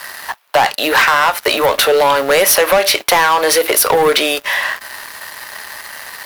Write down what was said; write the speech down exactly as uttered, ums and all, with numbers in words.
that you have that you want to align with. So write it down as if it's already